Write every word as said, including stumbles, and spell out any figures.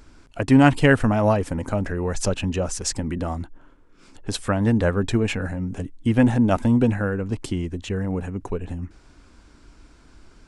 I do not care for my life in a country where such injustice can be done." His friend endeavored to assure him that even had nothing been heard of the key, the jury would have acquitted him.